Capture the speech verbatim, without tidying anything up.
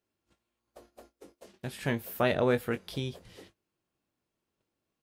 I have to try and fight our way for a key.